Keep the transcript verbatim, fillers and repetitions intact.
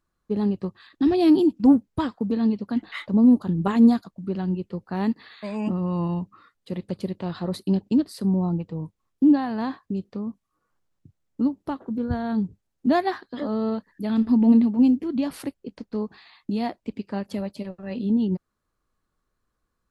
bilang gitu. Namanya yang ini lupa aku bilang gitu kan. Temanmu kan banyak aku bilang gitu kan. Mm. Oh, cerita-cerita harus ingat-ingat semua gitu. Enggak lah gitu. Lupa aku bilang. Enggak lah, uh, jangan hubungin-hubungin tuh dia freak itu tuh. Dia tipikal cewek-cewek ini